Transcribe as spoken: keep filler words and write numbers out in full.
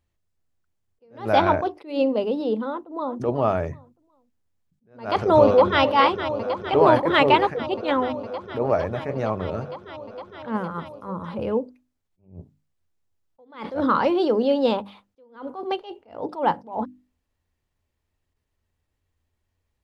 Nó là... sẽ không có chuyên về cái gì hết, đúng không? Đúng rồi. Mà cách nuôi của hai cái, cách nuôi của hai cái nó cũng khác nhau. Đúng vậy, nó khác nhau nữa. À, à, hiểu. Ủa mà tôi hỏi, ví dụ như nhà trường ông có mấy cái kiểu câu lạc bộ